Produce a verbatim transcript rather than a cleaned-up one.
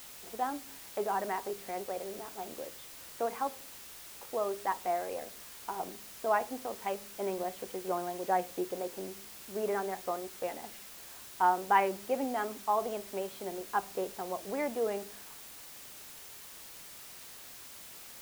to them is automatically translated in that language. So it helps close that barrier. Um, so I can still type in English, which is the only language I speak, and they can read it on their phone in Spanish. Um, by giving them all the information and the updates on what we're doing,